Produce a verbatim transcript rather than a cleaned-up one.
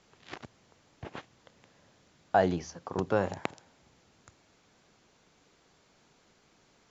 алиса крутая